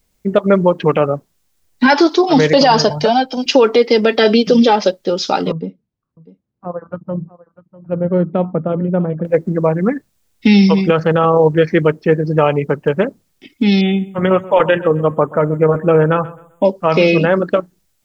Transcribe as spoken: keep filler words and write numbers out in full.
तब मैं बहुत छोटा था। हाँ तो तुम उस पे अमेरिका जा में था सकते वहाँ। हो ना, तुम छोटे थे बट अभी तुम जा सकते हो उस वाले हाँ। पे। हाँ भाई, मतलब तब तब तब मेरे को इतना पता भी नहीं था माइकल जैक्सन के बारे में। और हम्म प्लस है ना, ऑब्वियसली बच्चे थे तो जा नहीं सकते थे। हम्म। तो मैं उसको अटेंड करूंगा पक्का, क्योंकि मतलब है ना, ओके। काफी सुना है मतलब।